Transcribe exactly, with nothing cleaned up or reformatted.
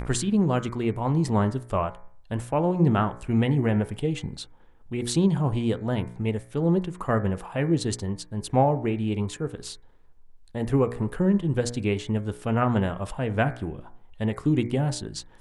Proceeding logically upon these lines of thought, and following them out through many ramifications, we have seen how he at length made a filament of carbon of high resistance and small radiating surface, and through a concurrent investigation of the phenomena of high vacua and occluded gases,